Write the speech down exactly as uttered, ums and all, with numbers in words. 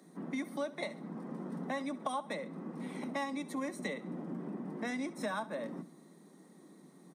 You flip it, and you pop it, and you twist it, and you tap it.